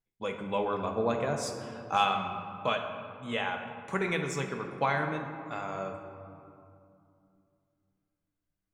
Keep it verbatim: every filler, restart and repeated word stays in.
like lower level, I guess. Um, but yeah, putting it as like a requirement, uh,